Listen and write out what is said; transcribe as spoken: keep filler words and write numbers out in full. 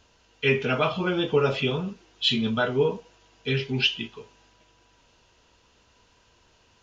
El trabajo de decoración, sin embargo, es rústico.